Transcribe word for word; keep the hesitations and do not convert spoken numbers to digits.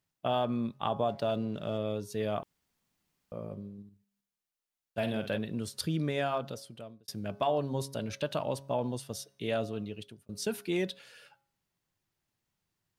ähm, aber dann äh, sehr ähm, deine, deine Industrie mehr, dass du da ein bisschen mehr bauen musst, deine Städte ausbauen musst, was eher so in die Richtung von Civ geht.